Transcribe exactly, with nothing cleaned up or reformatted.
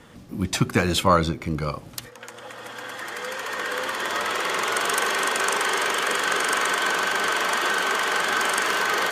We took that as far as it can go.